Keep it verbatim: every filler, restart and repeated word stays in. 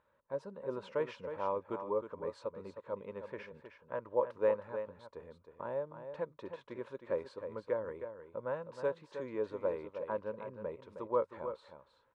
As an illustration of how a good worker may suddenly become inefficient, and what then happens to him, I am tempted to give the case of McGarry, a man thirty-two years of age and an inmate of the workhouse.